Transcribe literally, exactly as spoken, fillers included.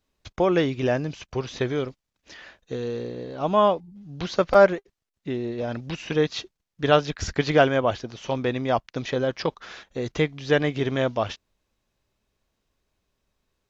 Sporla ilgilendim. Sporu seviyorum. Ee, ama bu sefer e, yani bu süreç birazcık sıkıcı gelmeye başladı. Son benim yaptığım şeyler çok e, tek düzene girmeye başladı.